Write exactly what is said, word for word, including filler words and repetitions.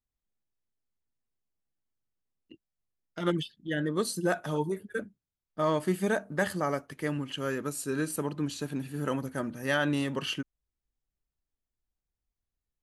انا مش يعني، بص، لا هو في فرق. اه في فرق داخله على التكامل شويه، بس لسه برضو مش شايف ان في فرق متكامله، يعني برشلونه.